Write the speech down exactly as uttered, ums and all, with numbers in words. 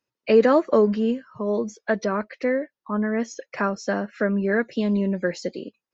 Adolf Ogi holds a Doctor Honoris Causa from European University.